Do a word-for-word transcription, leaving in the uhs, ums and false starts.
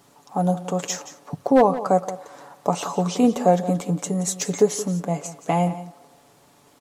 оногдуулж Фукуокад болох өвлийн тойргийн тэмцээнээс чөлөөлсөн байна.